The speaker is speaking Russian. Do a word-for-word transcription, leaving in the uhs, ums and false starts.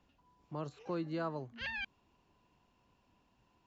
морской дьявол